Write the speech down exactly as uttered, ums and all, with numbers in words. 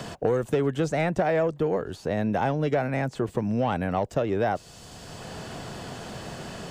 or if they were just anti-outdoors. And I only got an answer from one, and I'll tell you that.